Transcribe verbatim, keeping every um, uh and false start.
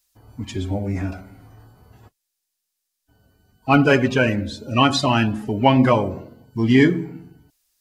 which is what we had. I'm David James, and I've signed for one goal. Will you?